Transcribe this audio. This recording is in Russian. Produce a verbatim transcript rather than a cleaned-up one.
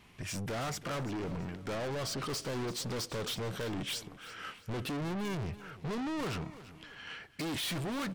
Да, с проблемами, да, у нас их остается достаточное количество. Но тем не менее, мы можем. И сегодня